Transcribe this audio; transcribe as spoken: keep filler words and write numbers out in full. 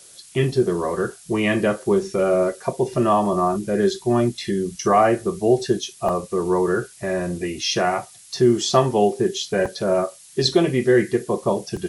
into the rotor, we end up with a couple phenomenon that is going to drive the voltage of the rotor and the shaft to some voltage that uh, is going to be very difficult to